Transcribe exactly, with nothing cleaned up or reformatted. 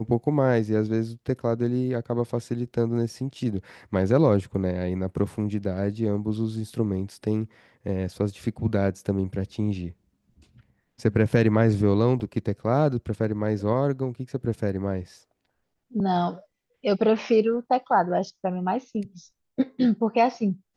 um pouco mais, e às vezes o teclado ele acaba facilitando nesse sentido. Mas é lógico, né? Aí na profundidade, ambos os instrumentos têm eh, suas dificuldades também para atingir. Você prefere mais violão do que teclado? Prefere mais órgão? O que que você prefere mais? Não, eu prefiro o teclado, eu acho que para mim é mais simples. Porque assim,